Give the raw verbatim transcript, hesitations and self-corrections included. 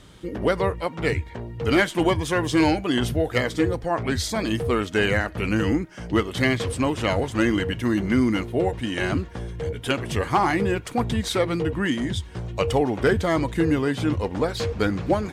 Weather update. The National Weather Service in Albany is forecasting a partly sunny Thursday afternoon with a chance of snow showers mainly between noon and four p.m. and a temperature high near twenty-seven degrees, a total daytime accumulation of less than one